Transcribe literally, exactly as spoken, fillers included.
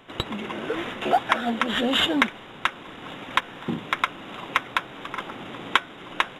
Composition.